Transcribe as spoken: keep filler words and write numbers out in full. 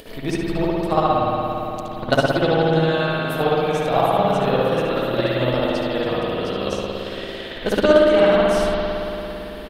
gewisse Methoden haben. Das ist wiederum eine Folge davon, dass ihr Festplatte vielleicht noch partitioniert habt oder sowas. Das bedeutet, ihr habt